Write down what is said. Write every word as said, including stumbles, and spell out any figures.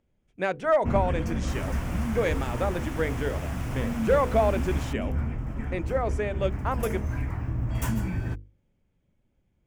Now, Gerald called into the show. Go ahead, Miles. I'll let you bring Gerald up. Man, Gerald called into the show, and Gerald said, look, I'm looking